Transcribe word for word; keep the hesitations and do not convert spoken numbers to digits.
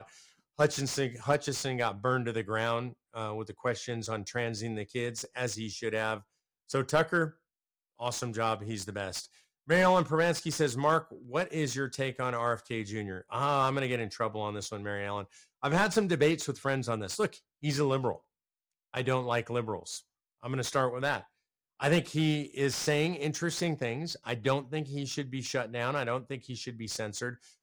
Hutchinson Hutchison got burned to the ground uh, with the questions on transing the kids, as he should have. So Tucker, awesome job. He's the best. Mary Ellen Permansky says, Mark, what is your take on R F K Junior? Ah, I'm going to get in trouble on this one, Mary Ellen. I've had some debates with friends on this. Look, he's a liberal. I don't like liberals. I'm going to start with that. I think he is saying interesting things. I don't think he should be shut down. I don't think he should be censored.